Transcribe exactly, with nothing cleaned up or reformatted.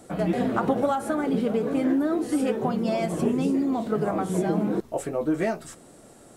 A população L G B T não se reconhece em nenhuma programação. Ao final do evento,